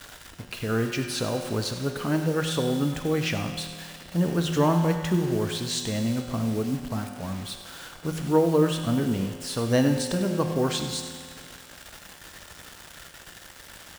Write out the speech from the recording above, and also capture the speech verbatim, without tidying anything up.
The carriage itself was of the kind that are sold in toy shops, and it was drawn by two horses standing upon wooden platforms with rollers underneath, so that instead of the horses